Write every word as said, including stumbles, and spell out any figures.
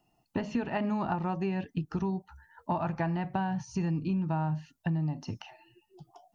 Beth yw'r enw a roddir i grŵp o organebau sydd yn un fath yn enedig?